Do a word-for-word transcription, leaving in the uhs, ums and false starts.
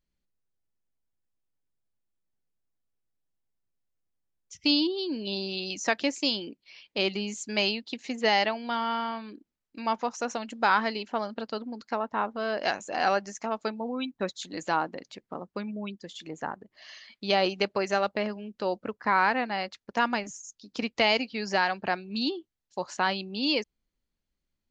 Sim, e só que assim, eles meio que fizeram uma uma forçação de barra ali, falando pra todo mundo que ela tava, ela disse que ela foi muito hostilizada, tipo, ela foi muito hostilizada. E aí depois ela perguntou pro cara, né, tipo, tá, mas que critério que usaram pra me forçar em me